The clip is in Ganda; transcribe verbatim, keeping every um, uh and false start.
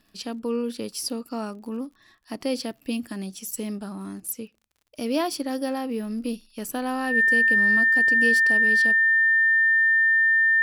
ekya bbululu kye kisooka waggulu ate ekya ppinka ne kisemba wansi. Ebya kiragala byombi yasalawo abiteeke mu makkati g'ekitabo ekya